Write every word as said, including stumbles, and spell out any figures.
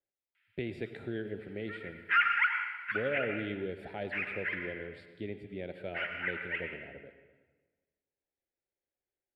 basic career information, where are we with Heisman Trophy winners getting to the N F L and making a living out of it?